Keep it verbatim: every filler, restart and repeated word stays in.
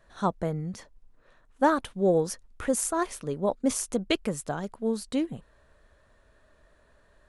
happened. That was precisely what Mister Bickersdyke was doing.